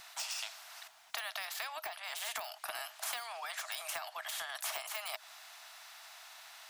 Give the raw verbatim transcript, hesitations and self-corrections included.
即兴。对对对，所以我感觉也是这种可能先入为主的印象，或者是前些年。